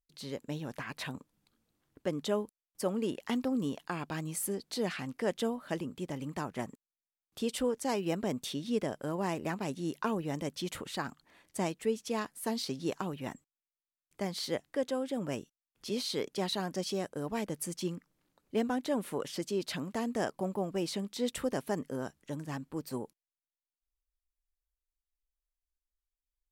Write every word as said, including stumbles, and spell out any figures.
直没有达成。本周，总理安东尼·阿尔巴尼斯致函各州和领地的领导人，提出在原本提议的额外两百亿澳元的基础上，再追加三十亿澳元。但是各州认为，即使加上这些额外的资金，联邦政府实际承担的公共卫生支出的份额仍然不足。